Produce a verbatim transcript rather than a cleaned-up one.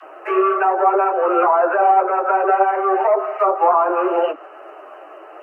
ظلموا العذاب فلا يخفف عنهم